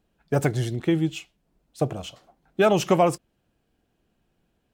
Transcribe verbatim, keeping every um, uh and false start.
Jacek Nizinkiewicz, zapraszam. Janusz Kowalski.